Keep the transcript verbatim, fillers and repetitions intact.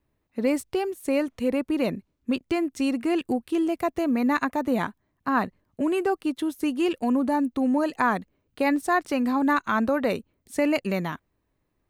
ᱨᱮᱥᱴᱮᱢ ᱥᱮᱞ therapy ᱨᱮᱱ ᱢᱤᱫᱴᱟᱝ ᱪᱤᱨᱜᱟᱹᱞ ᱩᱠᱤᱞ ᱞᱮᱠᱟᱛᱮ ᱢᱮᱱᱟᱜ ᱟᱠᱟᱫᱮᱭᱟ ᱟᱨ ᱩᱱᱤ ᱫᱚ ᱠᱤᱪᱷᱩ ᱥᱤᱜᱤᱞ ᱚᱱᱩᱫᱟᱱ ᱛᱩᱢᱟᱹᱞ ᱟᱨ ᱠᱮᱱᱥᱟᱨ ᱪᱮᱸᱜᱷᱟᱣᱱᱟ ᱟᱸᱫᱳᱲ ᱨᱮᱭ ᱥᱮᱞᱮᱫ ᱞᱮᱱᱟ ᱾